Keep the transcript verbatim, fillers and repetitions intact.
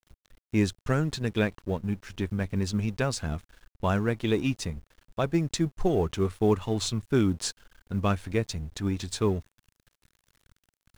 He is prone to neglect what nutritive mechanism he does have by irregular eating, by being too poor to afford wholesome foods, and by forgetting to eat at all.